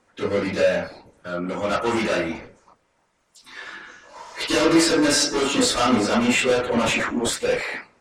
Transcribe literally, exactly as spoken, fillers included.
toho lidé mnoho napovídají. Chtěl bych se dnes společně s vámi zamýšlet o našich ústech,